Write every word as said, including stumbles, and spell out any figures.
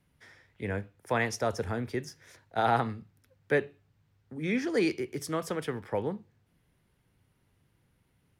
You know, finance starts at home, kids. Um, but usually it's not so much of a problem.